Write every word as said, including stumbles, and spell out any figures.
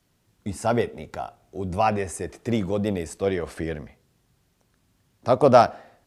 i savjetnika u dvadeset tri godine istorije u firmi. Tako da,